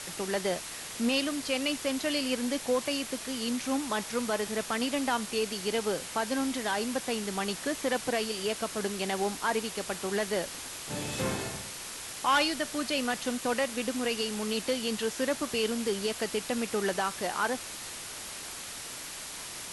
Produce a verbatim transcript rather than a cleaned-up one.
அறிவிக்கப்பட்டுள்ளது. மேலும் சென்னை சென்ட்ரலில் இருந்து கோட்டயத்துக்கு இன்றும் மற்றும் வருகிற பனிரெண்டாம் தேதி இரவு பதினொன்று ஐம்பத்தைந்து மணிக்கு சிறப்பு ரயில் இயக்கப்படும் எனவும் அறிவிக்கப்பட்டுள்ளது. ஆயுத பூஜை மற்றும் தொடர் விடுமுறையை முன்னிட்டு இன்று சிறப்பு பேருந்து இயக்க திட்டமிட்டுள்ளதாக அரசு